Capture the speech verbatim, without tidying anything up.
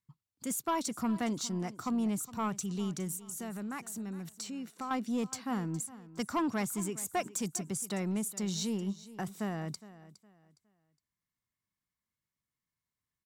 Despite a convention that Communist Party leaders serve a maximum of two five-year terms, the Congress is expected to bestow Mister Xi a third.